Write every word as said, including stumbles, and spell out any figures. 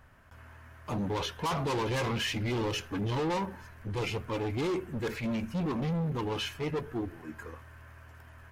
Amb l'esclat de la Guerra Civil espanyola desaparegué definitivament de l'esfera pública.